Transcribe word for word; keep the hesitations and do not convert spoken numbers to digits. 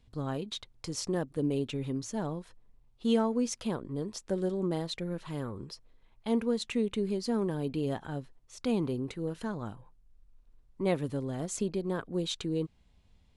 Obliged to snub the Major himself, he always countenanced the little master of hounds, and was true to his own idea of standing to a fellow. Nevertheless, he did not wish to